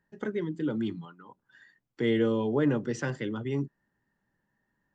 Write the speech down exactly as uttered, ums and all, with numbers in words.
es prácticamente lo mismo, ¿no? Pero bueno, pues Ángel, más bien